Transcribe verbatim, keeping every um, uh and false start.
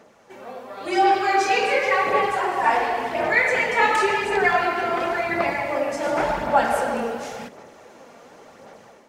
We only wear jeans or jackets on Friday. You can't wear a tank top two days in a row. You can only wear your hair in a ponytail once a week.